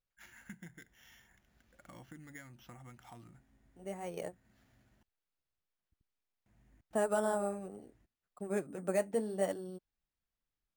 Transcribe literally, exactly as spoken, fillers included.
هو فيلم جامد بصراحة بنك الحظ ده. دي حقيقة. طيب انا ب- بجد